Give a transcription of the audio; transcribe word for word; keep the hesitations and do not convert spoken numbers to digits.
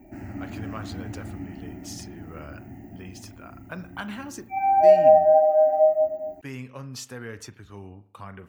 I can imagine it definitely leads to uh, leads to that. And and how's it been being unstereotypical kind of